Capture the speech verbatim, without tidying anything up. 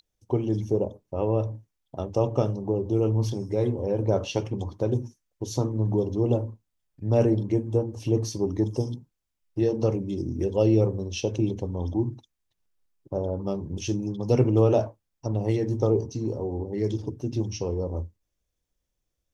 كل الفرق. فهو أنا متوقع إن جوارديولا الموسم الجاي هيرجع بشكل مختلف، خصوصا إن جوارديولا مرن جدا، فليكسبل جدا، يقدر ي- يغير من الشكل اللي كان موجود. آه، ما- مش المدرب اللي هو لا، أنا هي دي طريقتي أو هي دي خطتي ومش هغيرها.